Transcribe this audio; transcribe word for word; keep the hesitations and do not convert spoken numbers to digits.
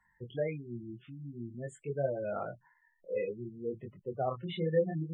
بتلاقي في ناس كده ما تعرفيش هي دايما